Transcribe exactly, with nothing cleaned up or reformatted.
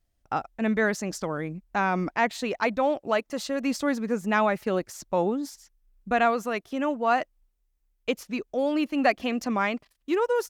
uh, an embarrassing story. Um, actually, I don't like to share these stories because now I feel exposed. But I was like, you know what? It's the only thing that came to mind. You know those